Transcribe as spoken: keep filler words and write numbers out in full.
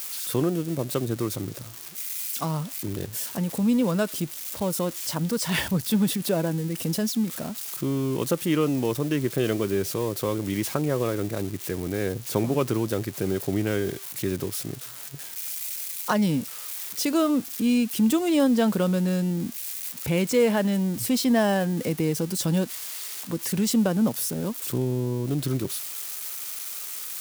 저는 요즘 밤잠 제대로 잡니다. 아, 네. 아니 고민이 워낙 깊어서 잠도 잘 못 주무실 줄 알았는데 괜찮습니까? 그 어차피 이런 뭐 선대위 개편 이런 거에 대해서 저하고 미리 상의하거나 이런 게 아니기 때문에 정보가 들어오지 않기 때문에 고민할 기회도 없습니다. 아니 지금 이 김종인 위원장 그러면은 배제하는 쇄신안에 대해서도 전혀 뭐 들으신 바는 없어요? 저는 들은 게 없어요.